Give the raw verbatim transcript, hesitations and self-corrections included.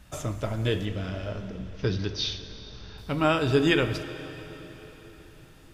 تاع النادي ما فازلتش، اما جديره باش